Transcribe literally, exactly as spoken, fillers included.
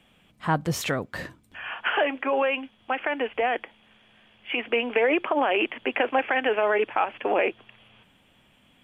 had the stroke. I'm going, my friend is dead. She's being very polite because my friend has already passed away.